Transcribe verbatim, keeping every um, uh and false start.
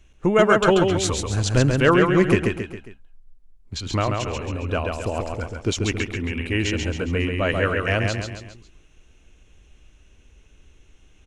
Whoever told you so has been very wicked. Missus Mountjoy no doubt thought that this wicked communication had been made by Harry Annesley.